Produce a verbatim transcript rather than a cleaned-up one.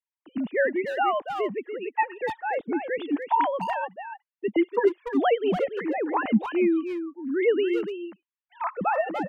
You're so physically exercise, nutrition, all of that. But this is slightly different. I wanted to really talk about it.